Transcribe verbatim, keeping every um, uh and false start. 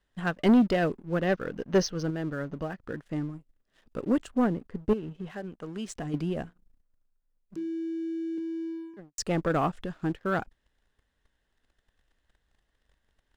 have any doubt whatever that this was a member of the blackbird family, but which one it could be he hadn't the least idea. Scampered off to hunt her up.